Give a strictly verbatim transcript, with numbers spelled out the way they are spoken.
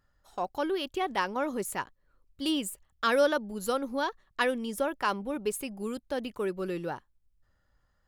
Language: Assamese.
সকলো এতিয়া ডাঙৰ হৈছা! প্লিজ আৰু অলপ বুজন হোৱা আৰু নিজৰ কামবোৰ বেছি গুৰুত্ব দি কৰিবলৈ লোৱা।